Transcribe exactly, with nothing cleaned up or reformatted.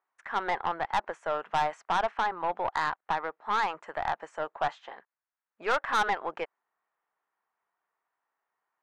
comment on the episode via Spotify mobile app by replying to the episode question. Your comment will get